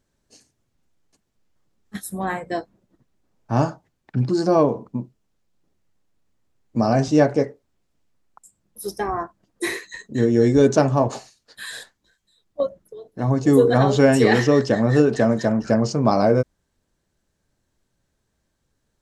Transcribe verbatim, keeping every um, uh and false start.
啊什么来的？啊？你不知道嗯马来西亚 Gag 不知道啊，有有一个账号，我我然后就然后我真的好虽然有的时候假。讲的是讲的讲讲的是马来的。